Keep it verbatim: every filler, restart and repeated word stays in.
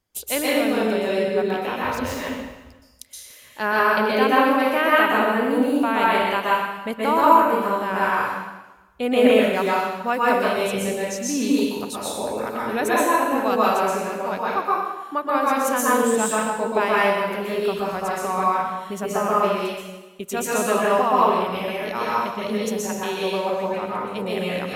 elinvoimatyön ylläpitämiseen. Ää, eli tämä voi kääntää niin päin, että me tarvitaan tämä energia, vaikka me ei esimerkiksi liikuttaisi koko ajan. Yleensä kuvataan sitä, vaikka makaisit sängyssä koko päivän ja liikahtaisikaan, niin sä tarvit itse asiassa todella paljon energiaa, että ihmisessä ei ole kovinkaan energiaa